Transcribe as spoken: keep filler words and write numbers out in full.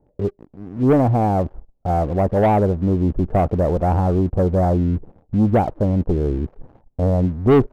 it, you're going to have, uh, like a lot of the movies we talked about with a high replay value, you've got fan theories. And this